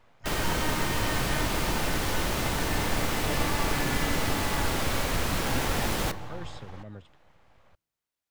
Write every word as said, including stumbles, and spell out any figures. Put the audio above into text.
First, so the members